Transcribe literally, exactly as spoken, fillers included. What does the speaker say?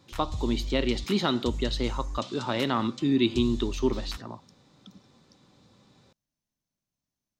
Pakkumist järjest lisandub ja see hakkab üha enam üürihindu survestama.